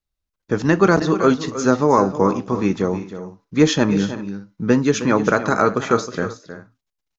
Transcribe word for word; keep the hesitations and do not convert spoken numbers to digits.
Pewnego razu ojciec zawołał go i powiedział: „Wiesz, Emil, będziesz miał brata albo siostrę.